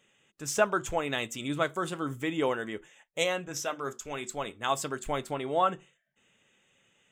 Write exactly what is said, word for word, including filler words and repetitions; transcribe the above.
December twenty nineteen. He was my first ever video interview. And December of twenty twenty. Now December twenty twenty-one.